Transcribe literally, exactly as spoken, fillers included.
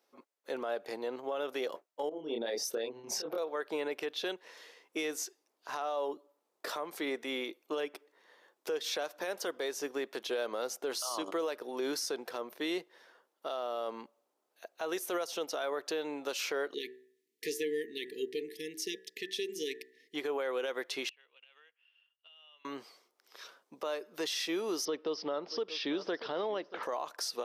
in my opinion, one of the only nice things about working in a kitchen is how comfy the, like, the chef pants are basically pajamas. They're oh. super, like, loose and comfy. Um, at least the restaurants I worked in, the shirt, like, because they weren't, like, open concept kitchens, like, you could wear whatever t-shirt, whatever. Um, but the shoes, like, those non-slip like those shoes, non-slip they're kind of like Crocs vibes.